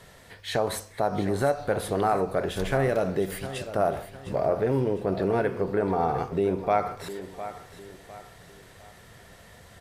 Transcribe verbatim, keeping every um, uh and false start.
și-au stabilizat personalul care și așa era deficitar. Avem în continuare problema de impact